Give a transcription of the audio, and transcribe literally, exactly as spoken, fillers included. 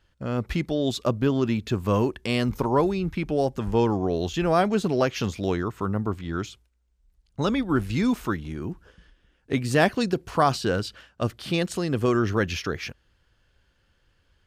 uh, people's ability to vote and throwing people off the voter rolls. You know, I was an elections lawyer for a number of years. Let me review for you exactly the process of canceling a voter's registration.